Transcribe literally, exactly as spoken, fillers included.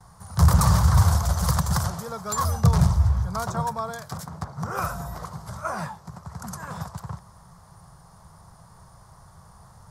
Tranquilo, Galindo. Que no chago mare.